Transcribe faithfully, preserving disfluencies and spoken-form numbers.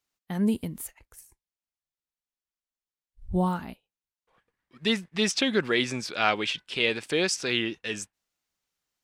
and the insects. Why? There's there's two good reasons uh, we should care. The first is